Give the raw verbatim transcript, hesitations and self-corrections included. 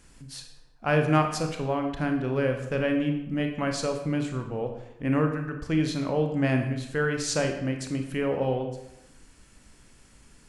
I have not such a long time to live that I need make myself miserable in order to please an old man whose very sight makes me feel old.